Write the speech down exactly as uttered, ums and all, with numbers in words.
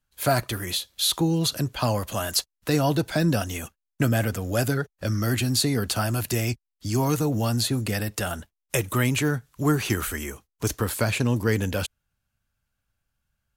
Factories, schools, and power plants, they all depend on you. No matter the weather, emergency, or time of day, you're the ones who get it done. At Grainger, we're here for you with professional-grade industrial